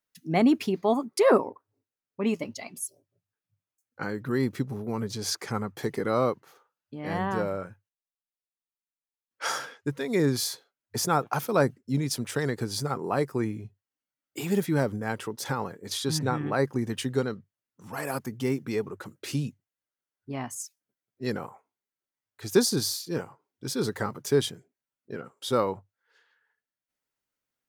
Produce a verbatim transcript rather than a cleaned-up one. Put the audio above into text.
many people do. What do you think, James? I agree. People want to just kind of pick it up. Yeah. And uh, the thing is, it's not, I feel like you need some training because it's not likely, even if you have natural talent, it's just mm-hmm. not likely that you're going to right out the gate be able to compete. Yes. You know, because this is, you know, this is a competition, you know, so